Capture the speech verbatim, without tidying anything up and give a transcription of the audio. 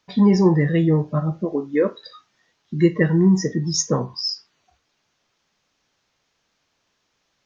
L'inclinaison des rayons par rapport au dioptre qui détermine cette distance.